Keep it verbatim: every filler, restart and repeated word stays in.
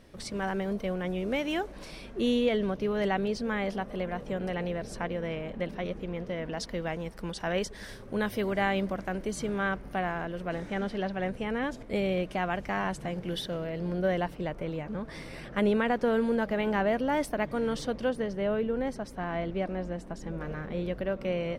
Aproximadamente un año y medio, y el motivo de la misma es la celebración del aniversario de, del fallecimiento de Blasco Ibáñez. Como sabéis, una figura importantísima para los valencianos y las valencianas, eh, que abarca hasta incluso el mundo de la filatelia, ¿no? Animar a todo el mundo a que venga a verla. Estará con nosotros desde hoy lunes hasta el viernes de esta semana, y yo creo que